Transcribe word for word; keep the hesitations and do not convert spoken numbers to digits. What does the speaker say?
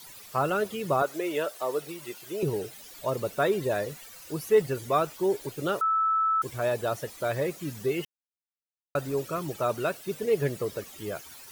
हालांकि बाद में यह अवधि जितनी हो और बताई जाए, उससे जज्बात को उतना उठाया जा सकता है कि देश आतंकवादियों का मुकाबला कितने घंटों तक किया।